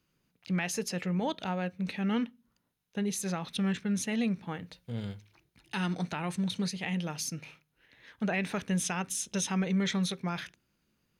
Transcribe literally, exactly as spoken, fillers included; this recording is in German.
die meiste Zeit remote arbeiten können, dann ist das auch zum Beispiel ein Selling Point. Mhm. Ähm, und darauf muss man sich einlassen. Und einfach den Satz, das haben wir immer schon so gemacht,